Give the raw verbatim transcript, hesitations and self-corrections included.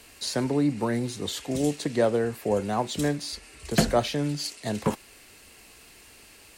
Assembly brings the school together for announcements, discussions, and performances.